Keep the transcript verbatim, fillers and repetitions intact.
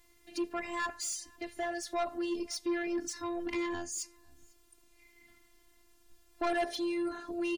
perhaps, if that is what we experience home as. What a few we